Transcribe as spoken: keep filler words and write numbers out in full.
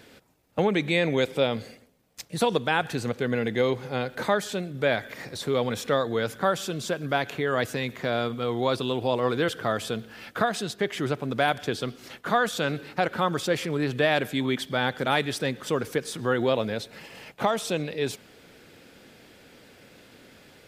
I want to begin with, um, you saw the baptism up there a minute ago. Uh, Carson Beck is who I want to start with. Carson sitting back here, I think, uh, was a little while early. There's Carson. Carson's picture was up on the baptism. Carson had a conversation with his dad a few weeks back that I just think sort of fits very well in this. Carson is